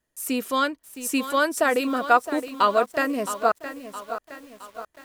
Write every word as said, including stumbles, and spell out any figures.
Chiffon chiffon sari म्हाका खूब आवडटा न्हेसपाक.